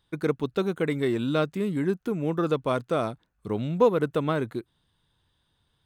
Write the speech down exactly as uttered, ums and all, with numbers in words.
இருக்கிற புத்தகக் கடைங்க எல்லாத்தையும் இழுத்து மூடுறத பார்த்தா ரொம்ப வருத்தமா இருக்கு.